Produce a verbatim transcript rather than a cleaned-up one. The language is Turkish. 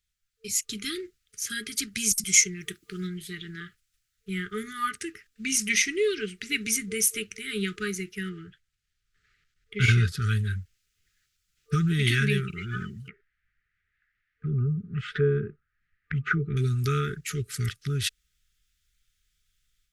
Eskiden sadece biz düşünürdük bunun üzerine. Yani ama artık biz düşünüyoruz. Bir de bizi destekleyen yapay zeka var. Düşün. Evet, aynen. Tabii bütün yani bunun işte birçok alanda çok farklı